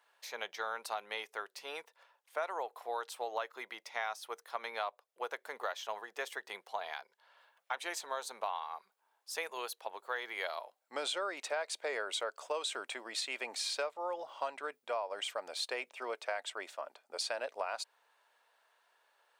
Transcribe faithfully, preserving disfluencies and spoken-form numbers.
Adjourns on May thirteenth, federal courts will likely be tasked with coming up with a congressional redistricting plan. I'm Jason Rosenbaum, Saint Louis Public Radio. Missouri taxpayers are closer to receiving several hundred dollars from the state through a tax refund. The Senate last